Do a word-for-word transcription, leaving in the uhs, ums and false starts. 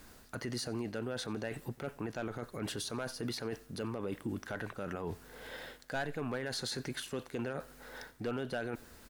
अतिथि सङ्घी दनुवार सामुदायिक उपप्रमुख नेता लेखक अंशु समाजसेवी समेत जम्मा भएको उद्घाटन गर्न हो। कार्यक्रम महिला सशक्तिकरण स्रोत केन्द्र दनुवार जागरण